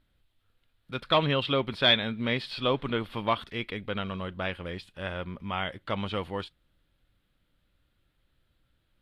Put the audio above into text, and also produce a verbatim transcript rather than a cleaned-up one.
Dat kan heel slopend zijn en het meest slopende verwacht ik, ik ben er nog nooit bij geweest, um, maar ik kan me zo voorstellen.